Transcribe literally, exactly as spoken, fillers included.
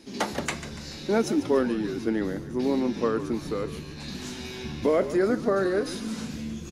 And that's important to use anyway, the aluminum parts and such. But the other part is,